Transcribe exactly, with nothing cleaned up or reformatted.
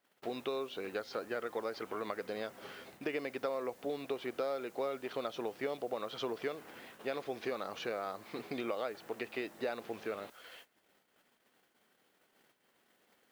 puntos, eh, ya, ya recordáis el problema que tenía de que me quitaban los puntos y tal y cual. Dije una solución, pues bueno, esa solución ya no funciona, o sea, ni lo hagáis, porque es que ya no funciona.